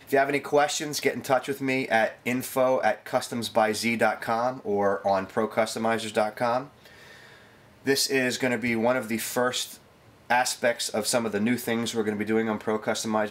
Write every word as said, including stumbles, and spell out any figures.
If you have any questions, get in touch with me at info at customs by z dot com or on pro customizers dot com. This is going to be one of the first aspects of some of the new things we're going to be doing on Pro Customizers.